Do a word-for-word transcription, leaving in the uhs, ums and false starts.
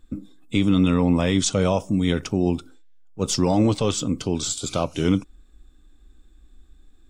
even in their own lives, how often we are told what's wrong with us and told us to stop doing it.